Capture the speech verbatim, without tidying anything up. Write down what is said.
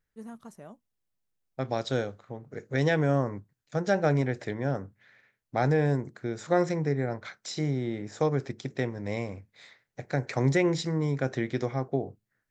어떻게 생각하세요? 아, 맞아요. 그, 왜- 왜냐면 현장 강의를 들면 많은 그 수강생들이랑 같이 수업을 듣기 때문에 약간 경쟁 심리가 들기도 하고